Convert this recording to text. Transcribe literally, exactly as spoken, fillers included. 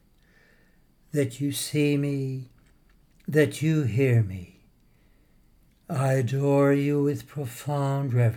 that you see me, that you hear me. I adore you with profound reverence.